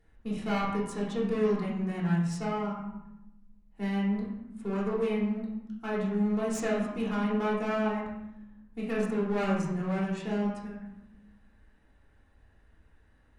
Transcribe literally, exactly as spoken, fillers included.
Methought that such a building then I saw, and, for the wind, I drew myself behind my guide, because there was no other shelter.